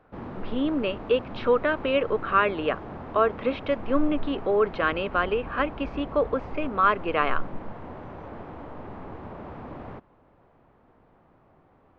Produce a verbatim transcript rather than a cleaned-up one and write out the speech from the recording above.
भीम ने एक छोटा पेड़ उखाड़ लिया और धृष्टद्युम्न की ओर जाने वाले हर किसी को उससे मार गिराया।